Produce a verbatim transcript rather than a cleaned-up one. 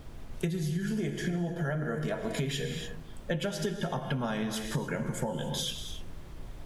It is usually a tunable parameter of the application, adjusted to optimize program performance.